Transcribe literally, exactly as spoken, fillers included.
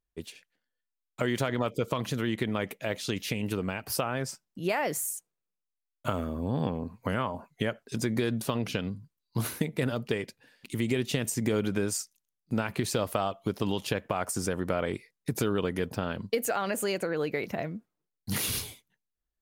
page. Are you talking about the functions where you can like actually change the map size? Yes. Oh, wow. Yep. It's a good function. Like an update. If you get a chance to go to this, knock yourself out with the little check boxes, everybody. It's a really good time. It's honestly, it's a really great time.